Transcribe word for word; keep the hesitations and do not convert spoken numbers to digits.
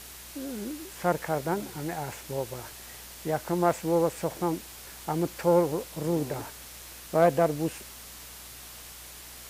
सरकारdan ami asboba. Yakın asboba soxnam ami tol ruda. Ve darbus